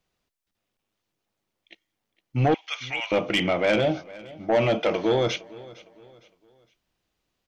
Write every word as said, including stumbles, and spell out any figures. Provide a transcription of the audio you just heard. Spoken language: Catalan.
Molta flor de primavera, bona tardor espera.